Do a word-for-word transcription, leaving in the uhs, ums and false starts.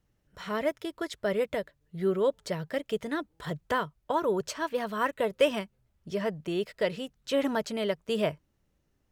भारत के कुछ पर्यटक यूरोप जाकर कितना भद्दा और ओछा व्यवहार करते हैं, यह देख कर ही चिढ़ मचने लगती है।